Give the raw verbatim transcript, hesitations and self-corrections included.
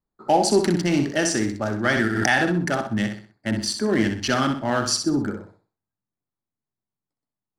also contained essays by writer Adam Gopnik and historian John R. Stilgoe.